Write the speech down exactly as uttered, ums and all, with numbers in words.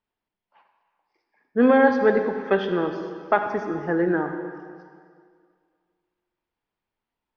Numerous medical professionals practice in Helena.